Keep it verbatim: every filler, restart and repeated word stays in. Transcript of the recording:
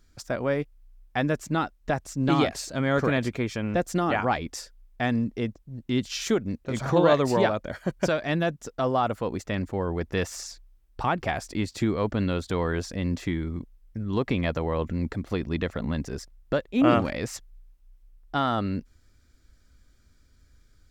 It's that way. And that's not, that's not. Yes, American correct. education. That's not yeah. right. And it it shouldn't. There's a whole other world yeah. out there. So, and that's a lot of what we stand for with this podcast, is to open those doors into looking at the world in completely different lenses. But anyways, uh. um,